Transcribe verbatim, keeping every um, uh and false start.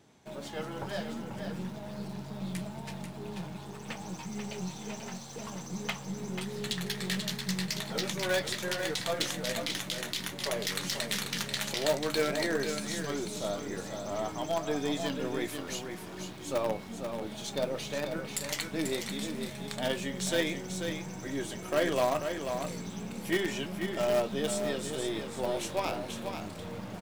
Vad ska du med? Those were exterior post trailers. So what we're doing here is the smooth side here. Uh, I'm going to do these into reefers. So, so we just got our standard doohickeys. As you can see, we're using Kraylon, Fusion. Uh, this is the gloss white.